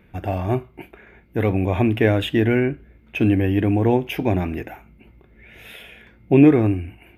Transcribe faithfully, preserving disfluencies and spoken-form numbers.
다 여러분과 함께 하시기를 주님의 이름으로 축원합니다. 오늘은